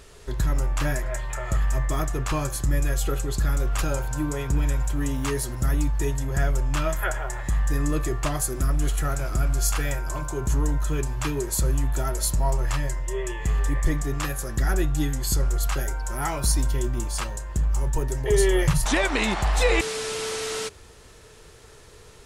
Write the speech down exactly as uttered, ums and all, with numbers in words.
Coming back about the Bucks, man, that stretch was kind of tough. You ain't winning three years, but now you think you have enough? Then look at Boston. I'm just trying to understand. Uncle Drew couldn't do it, so you got a smaller him. You picked the Nets. I gotta give you some respect, but I don't see K D, so I'm gonna put the most. Jimmy G.